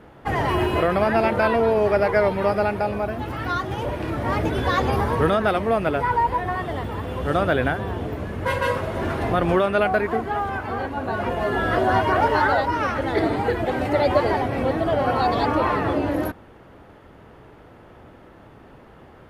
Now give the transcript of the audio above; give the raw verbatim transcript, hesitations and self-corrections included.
రెండు వందలు అంటాను ఒక దగ్గర మూడు వందలు అంటాను మరి రెండు వందల మూడు వందల రెండు వందలేనా మరి మూడు వందలు అంటారు ఇటు